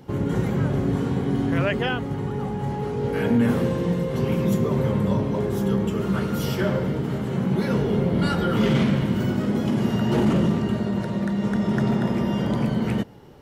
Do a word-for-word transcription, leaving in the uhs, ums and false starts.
Here they come. And now, please welcome the host of tonight's show, Will Matherly.